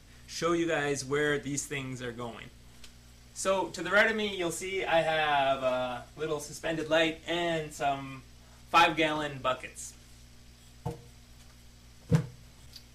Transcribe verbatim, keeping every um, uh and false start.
show you guys where these things are going. So to the right of me, you'll see I have a little suspended light and some five gallon buckets.